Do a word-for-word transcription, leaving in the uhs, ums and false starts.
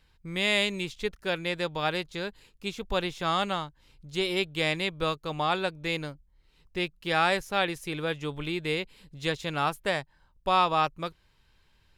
में एह् निश्चत करने दे बारे च किश परेशान आं जे एह् गैह्‌ने बाकमाल लगदे न ते क्या एह् साढ़ी सिल्वर जुबली दे जशन आस्तै भावनात्मक